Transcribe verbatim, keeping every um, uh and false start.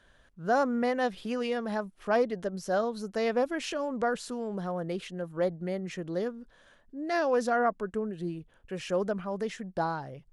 The men of Helium have prided themselves that they have ever shown Barsoom how a nation of red men should live. Now is our opportunity to show them how they should die.